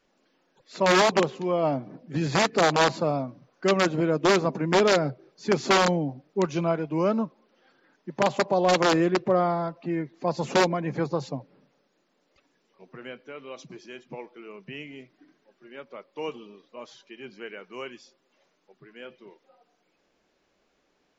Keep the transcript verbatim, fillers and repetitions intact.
Saúdo a sua visita à nossa Câmara de Vereadores na primeira sessão ordinária do ano e passo a palavra a ele para que faça a sua manifestação. Cumprimentando o nosso presidente Paulo Kleinobing, cumprimento a todos os nossos queridos vereadores, cumprimento